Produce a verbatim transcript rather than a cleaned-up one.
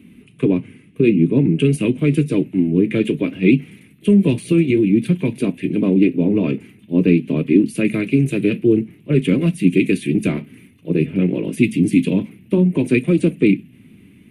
佢話：佢哋如果唔遵守規則，就唔會繼續崛起。中國需要與七國集團嘅貿易往來，我哋代表世界經濟嘅一半，我哋掌握自己嘅選擇。我哋向俄羅斯展示咗，當國際規則被